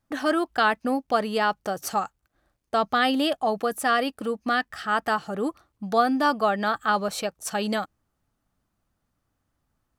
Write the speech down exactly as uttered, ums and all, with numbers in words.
कार्डहरू काट्नु पर्याप्त छ, तपाईँले औपचारिक रूपमा खाताहरू बन्द गर्न आवश्यक छैन।